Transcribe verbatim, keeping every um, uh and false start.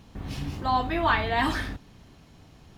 รอไม่ไหวแล้ว